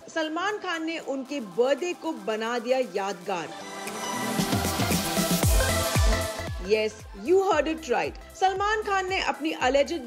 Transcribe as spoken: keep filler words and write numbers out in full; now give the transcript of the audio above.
सलमान खान ने उनके बर्थडे को बना दिया यादगार। Yes, you heard it right. Salman Khan ने अपनी alleged